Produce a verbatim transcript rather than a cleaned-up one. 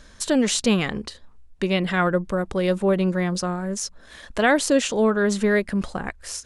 Just understand, began Howard abruptly, avoiding Graham's eyes, that our social order is very complex.